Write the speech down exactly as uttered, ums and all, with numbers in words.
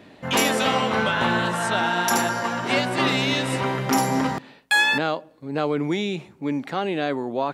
Now, now when we, when Connie and I were walking